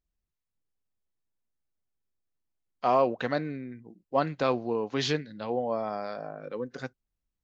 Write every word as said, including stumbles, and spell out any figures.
اه وكمان واندا وفيجن اللي هو، لو انت خدت